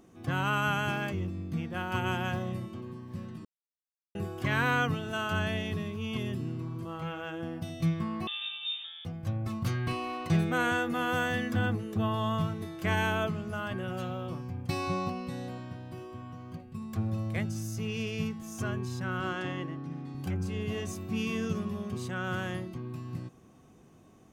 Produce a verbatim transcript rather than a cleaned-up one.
He died. Carolina in my mind. In my mind, I'm gone to Carolina. Can't you see the sun shining? Can't you just feel the moonshine?